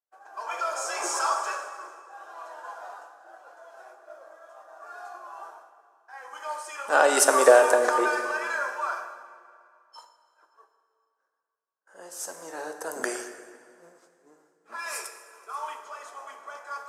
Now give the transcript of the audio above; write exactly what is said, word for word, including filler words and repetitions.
Are we gonna see something? Hey, we gonna see the. Ah, y esa mirada tan gay. Esa mirada tan gay.